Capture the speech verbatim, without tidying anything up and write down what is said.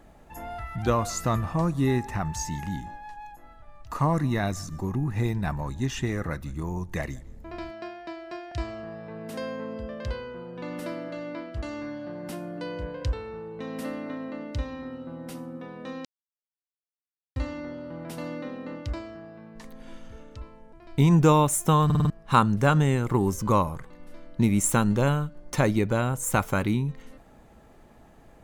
داستان‌های تمثیلی، کاری از گروه نمایش رادیو دری. این داستان همدم روزگار، نویسنده طیبه صفری،